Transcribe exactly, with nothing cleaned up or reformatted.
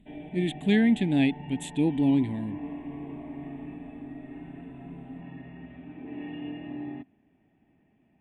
It is clearing tonight, but still blowing hard.